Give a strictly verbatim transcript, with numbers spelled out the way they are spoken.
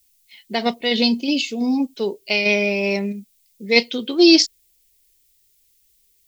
Dava pra gente ir junto, eh, ver tudo isso.